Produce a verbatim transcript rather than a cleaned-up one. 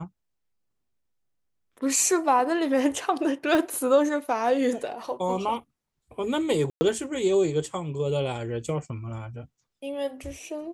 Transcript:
不是吧？那里面唱的歌词都是法语的，好不哦，那好？哦，那美国的是不是也有一个唱歌的来着？叫什么来着？音乐之声。